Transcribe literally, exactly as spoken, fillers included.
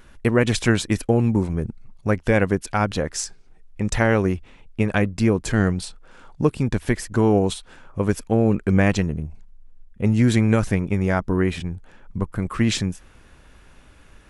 It registers its own movement, like that of its objects, entirely in ideal terms, looking to fix goals of its own imagining, and using nothing in the operation but concretions.